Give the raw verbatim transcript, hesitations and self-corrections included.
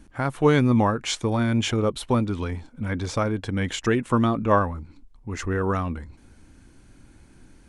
Halfway in the march, the land showed up splendidly, and I decided to make straight for Mount Darwin, which we are rounding.